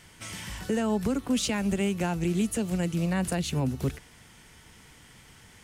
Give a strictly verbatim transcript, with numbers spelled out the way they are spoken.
Leo Bârcu și Andrei Gavriliță, bună dimineața și mă bucur